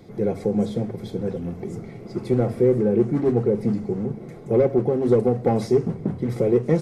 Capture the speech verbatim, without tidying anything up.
de la formation professionnelle dans notre pays. C'est une affaire de la République démocratique du Congo. Voilà pourquoi nous avons pensé qu'il fallait